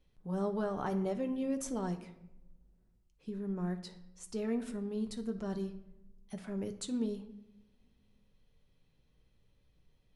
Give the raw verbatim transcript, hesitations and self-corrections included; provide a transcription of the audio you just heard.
"Well, well, I never knew its like," he remarked, staring from me to the body, and from it to me.